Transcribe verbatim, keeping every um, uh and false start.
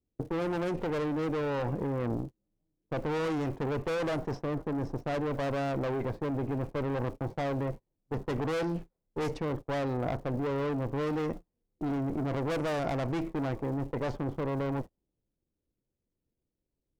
El primer momento, Carabinero eh, trató y entregó todos los antecedentes necesarios para la ubicación de quienes fueron los responsables de este cruel hecho, el cual hasta el día de hoy nos duele y, y nos recuerda a las víctimas, que en este caso nosotros lo hemos